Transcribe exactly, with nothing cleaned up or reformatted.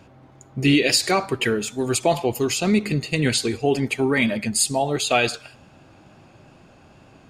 The escapoteurs were responsible for semi-continuously holding terrain against smaller sized